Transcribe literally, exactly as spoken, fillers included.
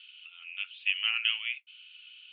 نفسي معنوي.